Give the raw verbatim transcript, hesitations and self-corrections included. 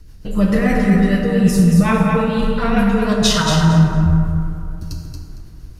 Inquadrare gli operatori subacquei a radiolanciano.